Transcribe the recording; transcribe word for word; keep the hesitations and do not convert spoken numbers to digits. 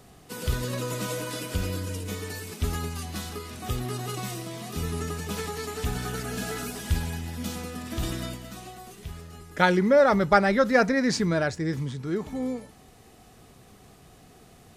Καλημέρα με Παναγιώτη Ατρίδη σήμερα στη ρύθμιση του ήχου.